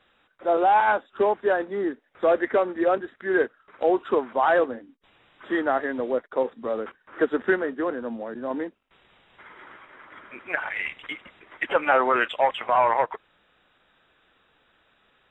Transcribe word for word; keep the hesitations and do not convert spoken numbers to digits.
the last trophy I need, so I become the undisputed ultra-violent team out here in the West Coast, brother. Because Supreme ain't doing it no more, you know what I mean? Nah, it, it doesn't matter whether it's ultra-violent or hardcore.